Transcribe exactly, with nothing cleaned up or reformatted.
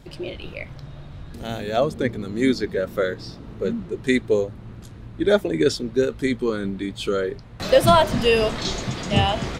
the community here? Uh, yeah, I was thinking the music at first, but the people, you definitely get some good people in Detroit. There's a lot to do, yeah.